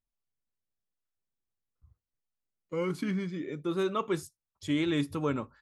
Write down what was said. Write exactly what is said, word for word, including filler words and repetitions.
Ah, sí, sí, sí. Entonces, no, pues sí, listo, bueno.